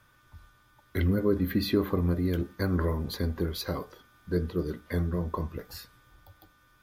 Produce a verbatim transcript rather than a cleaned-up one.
El nuevo edificio formaría el Enron Center South, dentro del Enron Complex.